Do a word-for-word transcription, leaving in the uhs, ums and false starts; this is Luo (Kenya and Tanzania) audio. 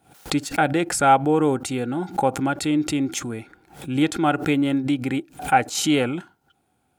Tich adek saa aboro otieno koth matin tin chwe. Liet mar piny en digri achiel